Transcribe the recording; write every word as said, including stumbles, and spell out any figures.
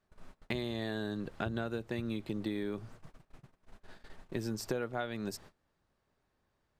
And another thing you can do is instead of having this